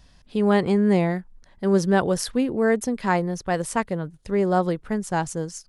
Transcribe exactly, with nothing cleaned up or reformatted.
He went in there and was met with sweet words and kindness by the second of the three lovely princesses.